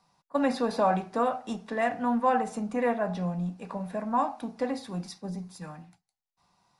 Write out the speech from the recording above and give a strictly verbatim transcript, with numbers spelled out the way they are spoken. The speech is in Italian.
Come suo solito, Hitler non volle sentire ragioni e confermò tutte le sue disposizioni.